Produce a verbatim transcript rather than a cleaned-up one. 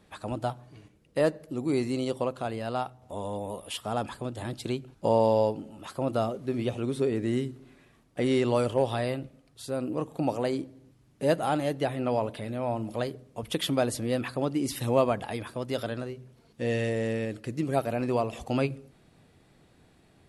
maxkamadda eed lagu eedinayay qolo kaaliyaala oo shaqaalaha maxkamadda ahaan jiray oo maxkamadda dambiga lagu soo eedeeyay ayay looyaro hayeen sidaan markuu ku maqlay eed aan eed yahaynna waa la keenay waan maqlay objection baa la sameeyay maxkamaddii isfahwaa baa dhacay maxkamaddii qareenadii ee kadib markaa qareenadii waa la xukumay